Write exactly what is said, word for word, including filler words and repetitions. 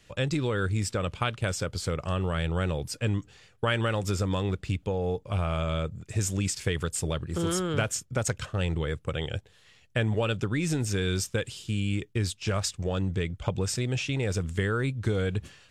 Enty Lawyer, he's done a podcast episode on Ryan Reynolds, and Ryan Reynolds is among the people, uh, his least favorite celebrities. Mm. That's that's a kind way of putting it. And one of the reasons is that he is just one big publicity machine. He has a very good